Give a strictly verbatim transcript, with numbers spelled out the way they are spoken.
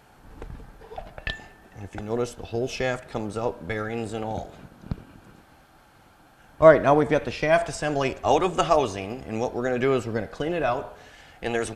And if you notice, the whole shaft comes out, bearings and all. All right, now we've got the shaft assembly out of the housing, and what we're going to do is we're going to clean it out. And there's